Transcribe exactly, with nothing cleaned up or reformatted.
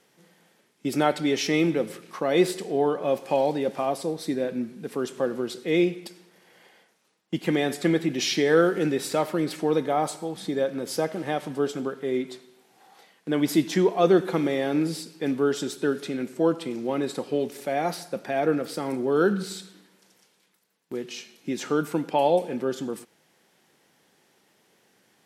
He's not to be ashamed of Christ or of Paul the apostle. See that in the first part of verse eight. He commands Timothy to share in the sufferings for the gospel. See that in the second half of verse number eight. And then we see two other commands in verses thirteen and fourteen. One is to hold fast the pattern of sound words, which he's heard from Paul in verse number